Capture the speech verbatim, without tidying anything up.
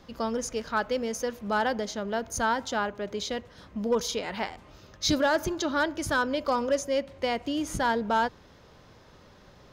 कांग्रेस के खाते में सिर्फ बारह दशमलव सात चार प्रतिशत वोट शेयर है। शिवराज सिंह चौहान के सामने कांग्रेस ने तैंतीस साल बाद